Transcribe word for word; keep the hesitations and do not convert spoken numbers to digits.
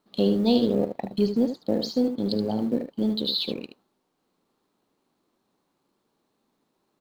A nailer, a business person in the lumber industry.